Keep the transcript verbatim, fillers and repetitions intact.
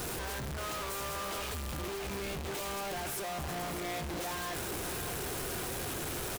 Y mi corazón me engaña.